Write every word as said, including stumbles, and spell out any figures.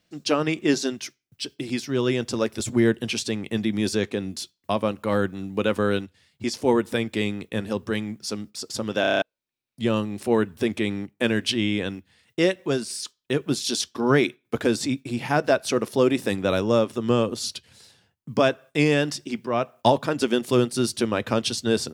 Johnny isn't, he's really into like this weird, interesting indie music and avant-garde and whatever, and he's forward-thinking, and he'll bring some some of that young, forward-thinking energy, and it was it was just great because he he had that sort of floaty thing that I love the most. But and he brought all kinds of influences to my consciousness,